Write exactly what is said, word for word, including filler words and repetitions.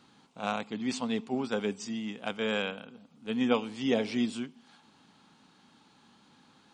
euh, que lui et son épouse avaient dit, avaient donné leur vie à Jésus.